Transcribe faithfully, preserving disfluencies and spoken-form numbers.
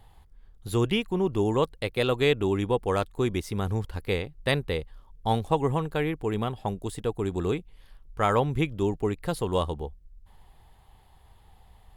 যদি কোনো দৌৰত একেলগে দৌৰিব পৰাতকৈ বেছি মানুহ থাকে, তেন্তে অংশগ্ৰহণকাৰীৰ পৰিমাণ সংকুচিত কৰিবলৈ প্ৰাৰম্ভিক দৌৰ পৰীক্ষা চলোৱা হ'ব।